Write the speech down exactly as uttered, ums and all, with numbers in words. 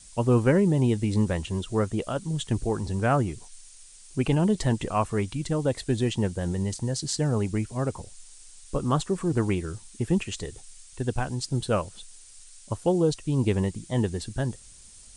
Although very many of these inventions were of the utmost importance and value, we cannot attempt to offer a detailed exposition of them in this necessarily brief article, but must refer the reader, if interested, to the patents themselves, a full list being given at the end of this appendix.